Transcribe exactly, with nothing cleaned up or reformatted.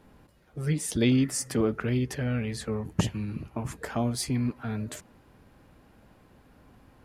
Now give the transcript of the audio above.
This leads to a greater resorption of calcium and